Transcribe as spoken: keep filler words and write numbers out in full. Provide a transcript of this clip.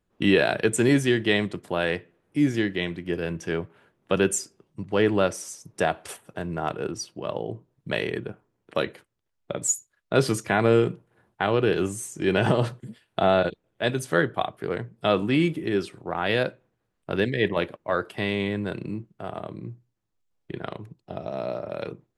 Yeah, it's an easier game to play, easier game to get into, but it's way less depth and not as well made. Like that's that's just kind of how it is, you know? Uh, and it's very popular. Uh, League is Riot. Uh, they made like Arcane and um, you know, uh